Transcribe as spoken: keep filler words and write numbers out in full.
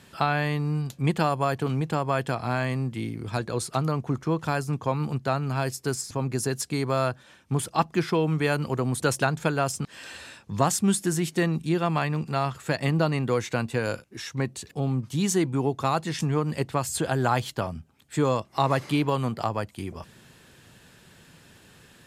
ein Mitarbeiter und Mitarbeiter ein, die halt aus anderen Kulturkreisen kommen und dann heißt es vom Gesetzgeber, muss abgeschoben werden oder muss das Land verlassen. Was müsste sich denn Ihrer Meinung nach verändern in Deutschland, Herr Schmidt, um diese bürokratischen Hürden etwas zu erleichtern für Arbeitgeberinnen und Arbeitgeber?